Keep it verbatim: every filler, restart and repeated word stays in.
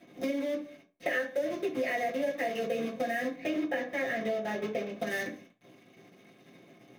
که افرادی که بی‌ادبی را تجربه می‌کنند خیلی بدتر انجام وظیفه می‌کنند.